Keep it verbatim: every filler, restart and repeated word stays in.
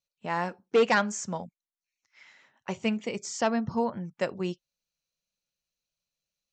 yeah, big and small. I think that it's so important that we